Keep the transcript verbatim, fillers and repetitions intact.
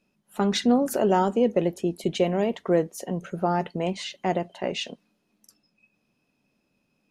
Functionals allow the ability to generate grids and provide mesh adaptation.